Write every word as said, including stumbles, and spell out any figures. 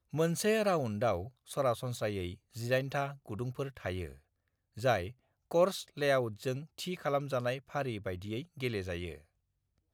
मोनसे राउंडआव सरासनस्रायै जिदाइन था गुदुंफोर थायो, जाय कर्स लेआउटजों थि खालामजानाय फारि बायदियै गेलेजायो।